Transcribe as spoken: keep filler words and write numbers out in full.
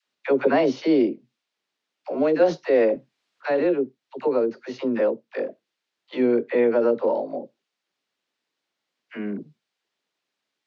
良くないし、思い出して帰れることが美しいんだよっていう映画だとは思う。うん。